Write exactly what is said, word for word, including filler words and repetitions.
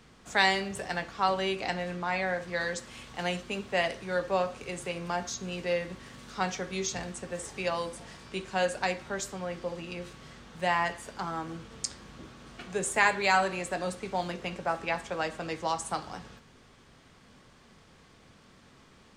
friend and a colleague and an admirer of yours, and I think that your book is a much needed contribution to this field, because I personally believe that um, the sad reality is that most people only think about the afterlife when they've lost someone.